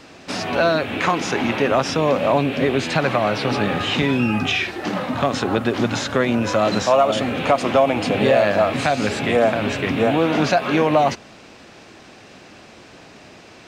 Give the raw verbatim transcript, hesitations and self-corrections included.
Uh, concert you did, I saw it on, it was televised, wasn't it? A huge concert with the, with the screens either side. Oh, that was from Castle Donington. Yeah, yeah, fabulous gig, yeah. fabulous gig. Yeah. Was that your last?